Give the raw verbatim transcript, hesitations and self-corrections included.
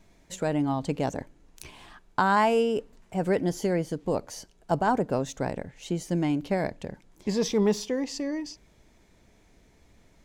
Ghostwriting altogether. I have written a series of books about a ghostwriter. She's the main character. Is this your mystery series?